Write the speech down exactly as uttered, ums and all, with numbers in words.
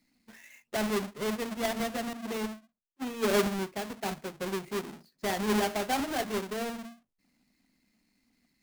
también es el viaje a San Andrés y en mi caso tampoco lo hicimos. O sea, nos la pasamos haciendo